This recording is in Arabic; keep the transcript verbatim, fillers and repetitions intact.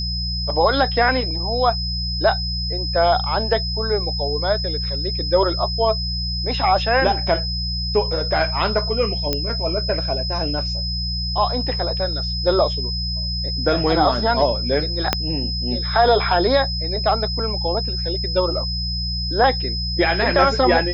فبقول لك يعني ان هو لا، انت عندك كل المقومات اللي تخليك الدوري الاقوى، مش لا عشان. كان تو- كان عندك كل المقومات ولا انت اللي خلقتها لنفسك؟ اه انت خلقتها لنفسك، ده اللي اقصده. آه. ده انا المهم قصدي عندي يعني اه لان ان الح- مم. مم. الحاله الحاليه ان انت عندك كل المقومات اللي تخليك الدوري الاقوى، لكن يعني انت مثلا يعني